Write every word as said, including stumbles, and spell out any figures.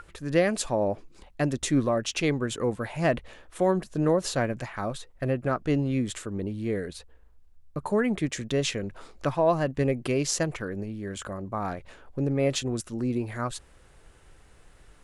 to the dance hall, and the two large chambers overhead formed the north side of the house and had not been used for many years. According to tradition, the hall had been a gay center in the years gone by, when the mansion was the leading house